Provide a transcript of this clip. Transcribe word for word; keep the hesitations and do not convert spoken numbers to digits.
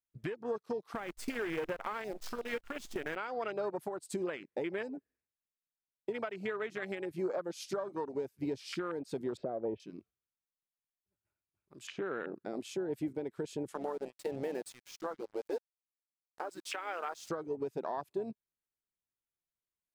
biblical criteria that I am truly a Christian, and I want to know before it's too late. Amen? Anybody here, raise your hand if you ever struggled with the assurance of your salvation. I'm sure, I'm sure if you've been a Christian for more than ten minutes, you've struggled with it. As a child, I struggled with it often.